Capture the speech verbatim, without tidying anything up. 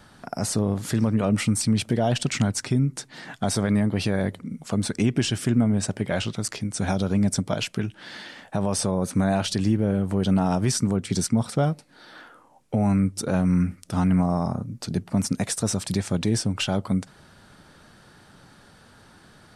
Also Film hat mich allem schon ziemlich begeistert, schon als Kind. Also wenn irgendwelche, vor allem so epische Filme, haben mich sehr begeistert als Kind, so Herr der Ringe zum Beispiel. Er war so meine erste Liebe, wo ich dann auch wissen wollte, wie das gemacht wird. Und ähm, da haben wir mal so die ganzen Extras auf die D V D so geschaut und